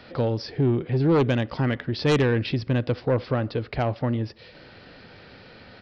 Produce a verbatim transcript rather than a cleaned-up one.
who has really been a climate crusader, and she's been at the forefront of California's